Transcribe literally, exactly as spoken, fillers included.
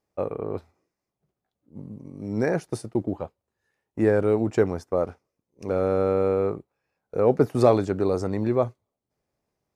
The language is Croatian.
Uh, nešto se tu kuha. Jer u čemu je stvar? Uh, opet su zaleđa bila zanimljiva.